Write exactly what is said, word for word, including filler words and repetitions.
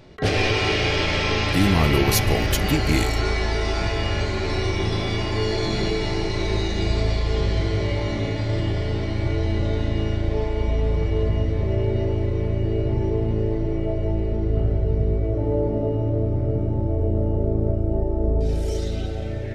imalos punkt de